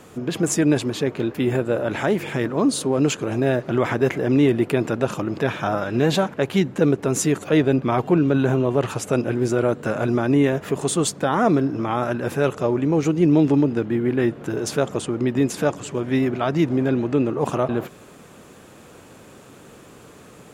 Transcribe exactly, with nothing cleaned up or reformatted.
باش ما تصيرناش مشاكل في هذا الحي في حي الأنس، ونشكر هنا الوحدات الأمنية اللي كان تدخل متاعها ناجح. أكيد تم التنسيق أيضا مع كل من له نظر، خاصة الوزارات المعنية في خصوص التعامل مع الأفارقة واللي موجودين منذ مدة بولاية صفاقس وبمدينة صفاقس وبالعديد من المدن الأخرى.